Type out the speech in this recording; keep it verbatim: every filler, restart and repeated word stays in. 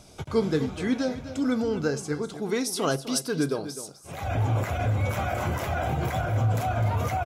Comme d'habitude, tout le monde s'est retrouvé sur la piste de danse.